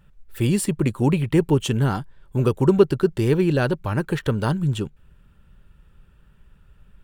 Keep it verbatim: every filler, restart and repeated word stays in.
Fees இப்படி கூடிக்கிட்டே போச்சுன்னா உங்க குடும்பத்துக்கு தேவையில்லாத பணக்கஷ்டம் தான் மிஞ்சும்.